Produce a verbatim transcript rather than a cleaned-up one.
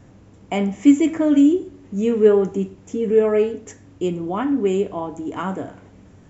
and physically you will deteriorate in one way or the other